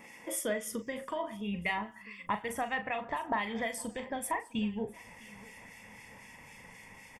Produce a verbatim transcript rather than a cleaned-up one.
A pessoa é super corrida, a pessoa vai para o trabalho, já é super cansativo.